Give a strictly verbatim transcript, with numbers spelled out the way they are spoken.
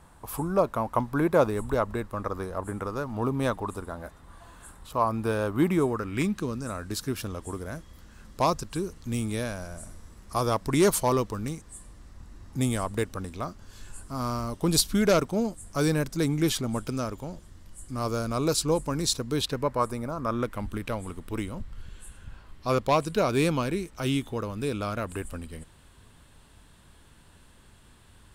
ஃபுல்லாக கம் கம்ப்ளீட்டாக அதை எப்படி அப்டேட் பண்ணுறது அப்படின்றத முழுமையாக கொடுத்துருக்காங்க. ஸோ அந்த வீடியோவோட லிங்க் வந்து நான் டிஸ்கிரிப்ஷனில் கொடுக்குறேன். பார்த்துட்டு நீங்கள் அதை அப்படியே ஃபாலோ பண்ணி நீங்கள் அப்டேட் பண்ணிக்கலாம். கொஞ்சம் ஸ்பீடாக இருக்கும், அதே நேரத்தில் இங்கிலீஷில் மட்டும்தான் இருக்கும். நான் அதை நல்லா ஸ்லோ பண்ணி ஸ்டெப் பை ஸ்டெப்பாக பார்த்தீங்கன்னா நல்ல கம்ப்ளீட்டாக உங்களுக்கு புரியும். அதை பார்த்துட்டு அதே மாதிரி ஐஇ கோடை வந்து எல்லோரும் அப்டேட் பண்ணிக்கோங்க.